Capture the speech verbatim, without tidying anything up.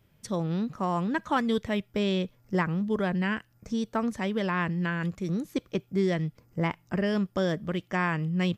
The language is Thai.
ฉงของนครนิวไทเปหลังบูรณะที่ต้องใช้เวลานานถึงสิบเอ็ดเดือนและเริ่มเปิดบริการใน